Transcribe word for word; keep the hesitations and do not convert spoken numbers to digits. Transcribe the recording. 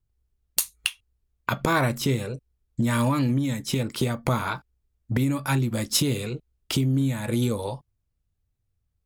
apar acel nyawang mia acel ki apar bino alip acel ki mia aryo